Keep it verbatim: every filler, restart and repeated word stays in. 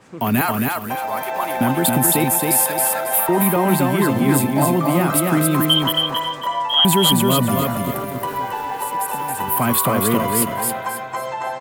On average, on average members can save forty dollars a year using all of the app's premium. Users love the app. Five-star ratings.